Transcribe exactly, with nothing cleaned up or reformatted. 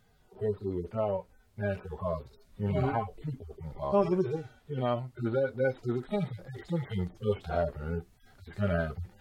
quickly without natural causes. You know, mm-hmm. how people can cause oh, it. You know, because that, that's the extinction is supposed to happen. It's going to happen.